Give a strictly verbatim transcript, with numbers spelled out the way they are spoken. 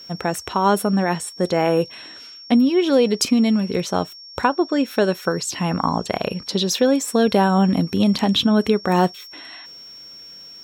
and press pause on the rest of the day. And usually to tune in with yourself, probably for the first time all day, to just really slow down and be intentional with your breath.